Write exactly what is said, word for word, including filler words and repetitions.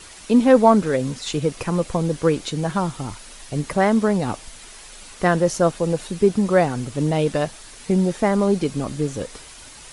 In her wanderings she had come upon the breach in the ha-ha, and clambering up, found herself on the forbidden ground of a neighbour whom the family did not visit.